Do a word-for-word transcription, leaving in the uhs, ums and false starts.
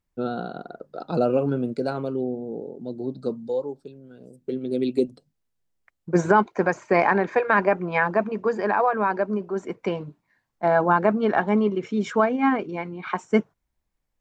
على الرغم من كده عملوا مجهود جبار، وفيلم فيلم جميل جدا. بالظبط. بس انا الفيلم عجبني عجبني الجزء الاول وعجبني الجزء التاني. آه، وعجبني الاغاني اللي فيه شويه، يعني حسيت